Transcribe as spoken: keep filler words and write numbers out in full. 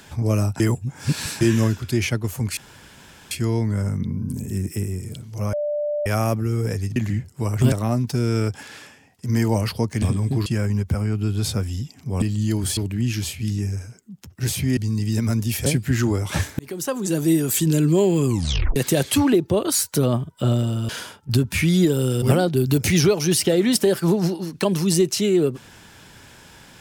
Voilà. Et, et non, écoutez, chaque fonction euh, est, est voilà, agréable, elle est élue, voilà, gérante. Euh, mais voilà, je crois qu'elle est donc aussi à une période de sa vie. Voilà. Elle est liée aussi. Aujourd'hui, je suis, euh, je suis bien évidemment différent. Je suis plus joueur. Et comme ça, vous avez euh, finalement euh, été à tous les postes euh, depuis, euh, oui. voilà, de, depuis joueur jusqu'à élu. C'est-à-dire que vous, vous, quand vous étiez euh,